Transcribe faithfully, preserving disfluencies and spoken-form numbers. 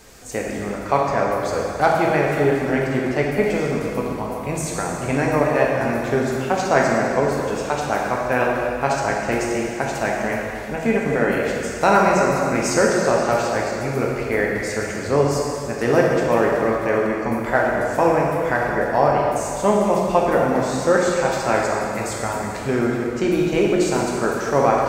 say that you run a cocktail website. After you've made a few different drinks, you can take pictures of them and put them on Instagram. You can then go ahead and include some hashtags in your post, such as hashtag cocktail, hashtag tasty, hashtag drink, and a few different variations. That means that when somebody searches those hashtags, you will appear in search results. And if they like what you've already put up, they will become part of your following, part of your audience. Some of the most popular and most searched hashtags on Instagram include T B T, which stands for Throwback